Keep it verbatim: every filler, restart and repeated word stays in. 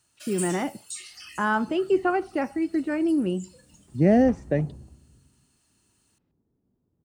few minutes. Um, thank you so much, Jeffrey, for joining me. Yes, thank you.